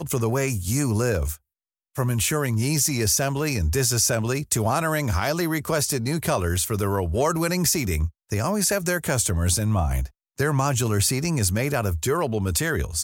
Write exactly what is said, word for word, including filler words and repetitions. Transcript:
for the way you live. From ensuring easy assembly and disassembly to honoring highly requested new colors for their award-winning seating, they always have their customers in mind. Their modular seating is made out of durable materials